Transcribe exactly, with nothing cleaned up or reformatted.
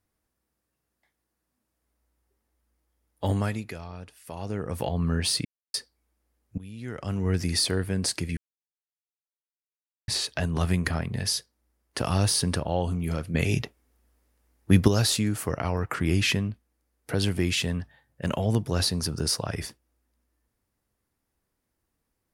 Almighty God, Father of all mercies, we, your unworthy servants, give you and loving kindness to us and to all whom you have made. We bless you for our creation, preservation, and all the blessings of this life.